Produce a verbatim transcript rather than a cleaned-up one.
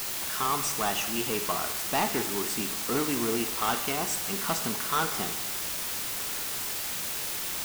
com slash We Hate Bars. Backers will receive early release podcasts and custom content